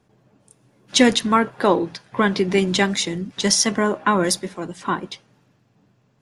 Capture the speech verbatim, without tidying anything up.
Judge Mark Gold granted the injunction just several hours before the fight.